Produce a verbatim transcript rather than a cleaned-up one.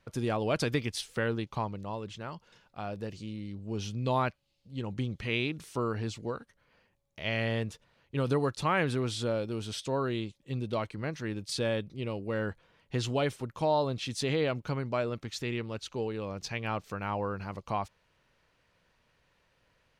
to the Alouettes. I think it's fairly common knowledge now uh, that he was not, you know, being paid for his work. And, you know, there were times, there was uh, there was a story in the documentary that said, you know, where his wife would call and she'd say, hey, I'm coming by Olympic Stadium. Let's go, you know, let's hang out for an hour and have a coffee.